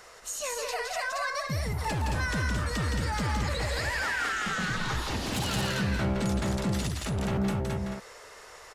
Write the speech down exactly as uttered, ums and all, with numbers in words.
想尝尝我的刺刺吗？